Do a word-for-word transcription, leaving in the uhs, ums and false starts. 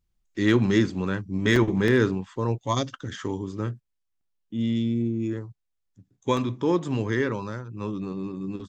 Eu mesmo, né? Meu mesmo, foram quatro cachorros, né? E quando todos morreram, né? no- no- nos